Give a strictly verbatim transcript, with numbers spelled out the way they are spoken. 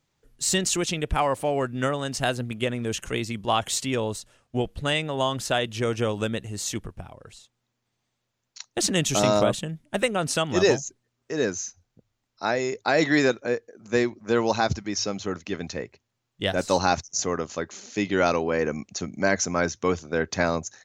since switching to power forward, Nerlens hasn't been getting those crazy block steals. Will playing alongside JoJo limit his superpowers? That's an interesting uh, question. I think on some level. It is. It is. I I agree that uh, they there will have to be some sort of give and take. Yes. That they'll have to sort of like figure out a way to to maximize both of their talents